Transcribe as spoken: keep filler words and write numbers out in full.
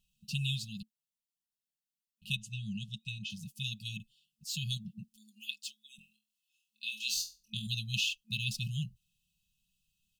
ten years and all the kids there and everything. She's a feel good. It's so hard for her not to win. I just, I really wish that Asuka had won.